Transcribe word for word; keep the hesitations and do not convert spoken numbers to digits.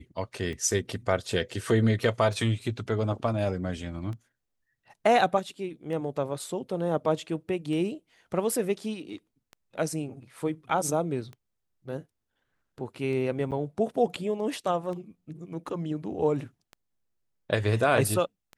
Ok, sei que parte é. Que foi meio que a parte onde que tu pegou na panela, imagino, né? É a parte que minha mão tava solta, né? A parte que eu peguei, pra você ver que, assim, foi azar mesmo, né? Porque a minha mão, por pouquinho, não estava no caminho do óleo. É Aí verdade. só.